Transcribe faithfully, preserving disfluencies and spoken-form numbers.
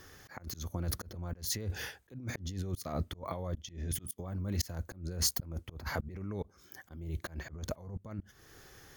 ሓንቲ ዝኾነት ከተማ ደሴ ቅድሚ ሕጂ ዘውፃእቶ ኣዋጅ ህጹጽ እዋን መሊሳ ከም ዘስጠመቶ ተሓቢሩሉ ኣሜሪካን ሕብረት ኣውሮፓን